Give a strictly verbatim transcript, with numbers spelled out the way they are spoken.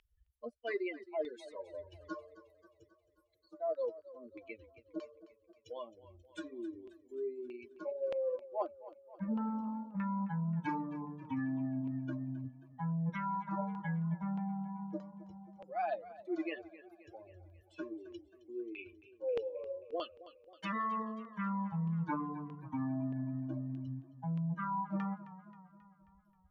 Let's play the entire solo. Start over from the beginning. One, two, three, four, one. Alright, let's do it again. One, two, three, four, one.